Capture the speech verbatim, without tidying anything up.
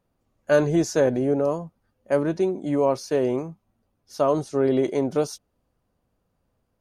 And he said, You know, everything you are saying sounds really interesting.